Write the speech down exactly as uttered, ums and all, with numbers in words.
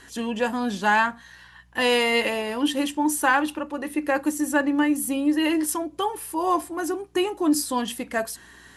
de arranjar é, é, uns responsáveis para poder ficar com esses animaizinhos. E eles são tão fofos, mas eu não tenho condições de ficar com